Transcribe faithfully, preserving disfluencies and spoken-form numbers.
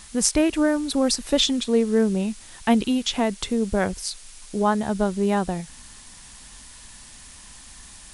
The staterooms were sufficiently roomy, and each had two berths, one above the other.